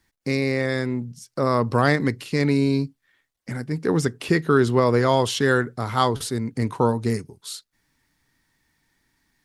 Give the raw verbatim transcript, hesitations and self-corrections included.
and uh, Bryant McKinney, and I think there was a kicker as well. They all shared a house in, in Coral Gables.